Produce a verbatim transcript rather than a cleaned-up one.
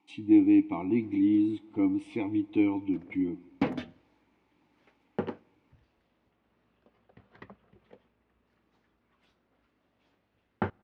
considérés par l'Église comme serviteurs de Dieu.